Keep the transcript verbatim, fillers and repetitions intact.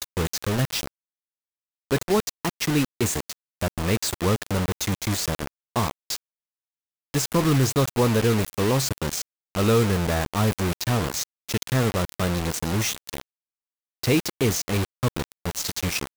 to its collection. But what actually is it that makes work number two two seven art? This problem is not one that only philosophers, alone in their ivory towers, should care about finding a solution to. Tate is a public institution.